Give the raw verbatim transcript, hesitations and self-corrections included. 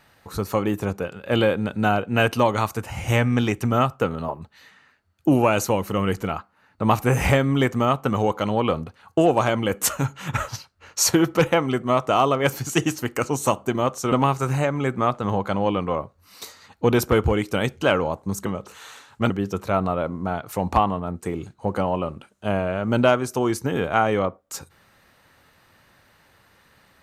Också ett favoriträtt. Eller när, när ett lag har haft ett hemligt möte med någon. Oh, vad är svag för de ryktena. De har haft ett hemligt möte med Håkan Åhlund. Åh, vad hemligt. Superhemligt möte. Alla vet precis vilka som satt i mötet. Så de har haft ett hemligt möte med Håkan Åhlund då. Och det spär ju på ryktena ytterligare då att man ska möta. Men byta tränare med, från Pannanen till Håkan Åhlund. Eh, men där vi står just nu är ju att